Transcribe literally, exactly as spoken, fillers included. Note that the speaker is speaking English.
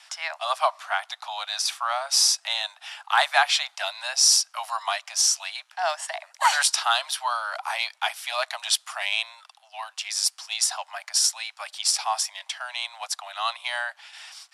too. I love how practical it is for us, and I've actually done this over Micah's sleep. Oh, same. Where there's times where I, I feel like I'm just praying, Lord Jesus, please help Micah sleep. Like he's tossing and turning. What's going on here?